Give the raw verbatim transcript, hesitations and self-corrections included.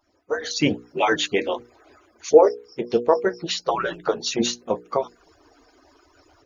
or C. Large scale. Fourth, if the property stolen consists of co-